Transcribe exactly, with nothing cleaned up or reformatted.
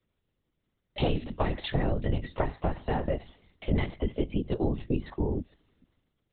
Paved bike trails and express bus service connect the city to all three schools.